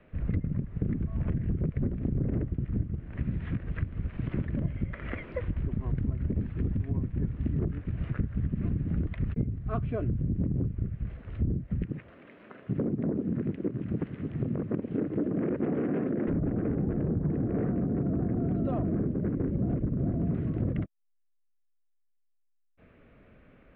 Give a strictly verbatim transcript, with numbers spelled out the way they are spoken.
Action. Stop.